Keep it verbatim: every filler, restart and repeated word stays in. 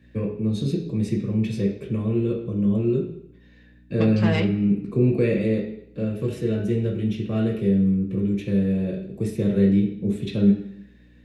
No, non so se come si pronuncia, se è Knoll o Knoll. Ok. Ehm, comunque è eh, forse l'azienda principale che mm, produce questi arredi ufficialmente.